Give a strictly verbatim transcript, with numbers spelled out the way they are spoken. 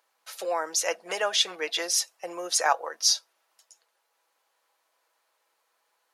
forms at mid-ocean ridges and moves outwards.